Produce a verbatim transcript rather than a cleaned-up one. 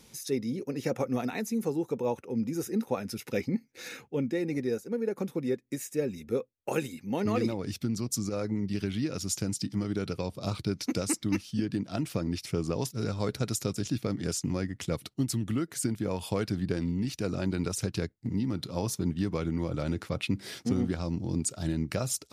ist J D und ich habe heute nur einen einzigen Versuch gebraucht, um dieses Intro einzusprechen. Und derjenige, der das immer wieder kontrolliert, ist der liebe Olli. Moin Olli. Genau, ich bin sozusagen die Regieassistenz, die immer wieder darauf achtet, dass du hier den Anfang nicht versaust. Also heute hat es tatsächlich beim ersten Mal geklappt. Und zum Glück sind wir auch heute wieder nicht allein, denn das hält ja niemand aus, wenn wir beide nur alleine quatschen, sondern mhm. wir haben uns einen Gast